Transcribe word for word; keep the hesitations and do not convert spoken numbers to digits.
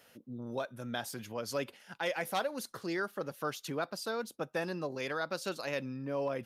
what the message was. Like, I, I thought it was clear for the first two episodes, but then in the later episodes, I had no idea